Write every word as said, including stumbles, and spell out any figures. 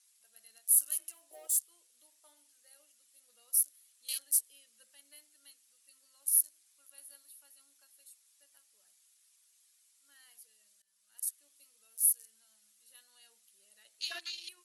da variedade. Se bem que eu gosto do pão de Deus, do Pingo Doce, e eles, independentemente do Pingo Doce, por vezes eles fazem um café espetacular. Mas não, acho que o Pingo Doce não, já não é o que era. E, e o